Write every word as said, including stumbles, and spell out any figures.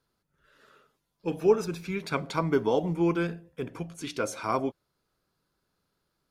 Obwohl es mit viel Tamtam beworben wurde, entpuppt sich das Havo